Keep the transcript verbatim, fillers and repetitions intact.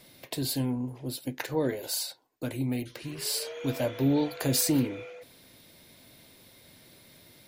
Tezun was victorious, but he made peace with Abul Qasim.